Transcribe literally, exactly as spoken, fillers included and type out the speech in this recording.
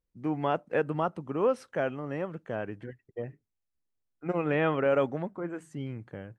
Do Mato, é do Mato Grosso, cara? Não lembro, cara. De onde é? Não lembro, era alguma coisa assim, cara.